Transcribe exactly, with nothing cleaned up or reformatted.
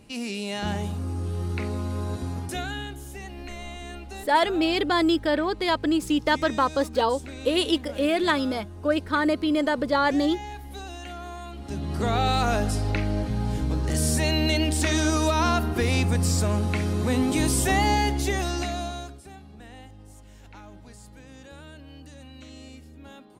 Sir मेहरबानी करो ते अपनी सीटा पर बापस जाओ। एह् इक एयरलाइन ऐ, कोई खाने पीने दा बाजार नेईं।